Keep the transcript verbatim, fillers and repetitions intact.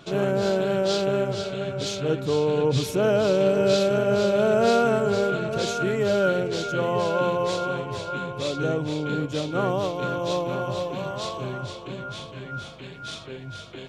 عشق تو حسین کشتی نجات و له جناح